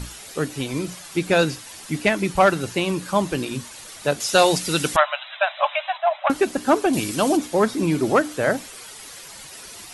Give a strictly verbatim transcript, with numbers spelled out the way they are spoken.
or teams because you can't be part of the same company that sells to the Department of Defense. Okay, then don't work at the company. No one's forcing you to work there.